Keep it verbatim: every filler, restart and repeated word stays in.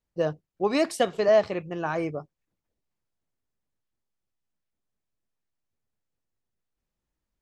ده وبيكسب في الاخر ابن اللعيبه.